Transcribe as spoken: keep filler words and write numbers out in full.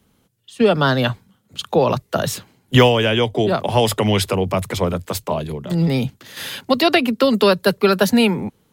syömään ja skoolattaisiin. Joo, ja joku ja. hauska muistelupätkä soitettaisiin taajuudella. Niin. Mutta jotenkin tuntuu, että kyllä tässä niin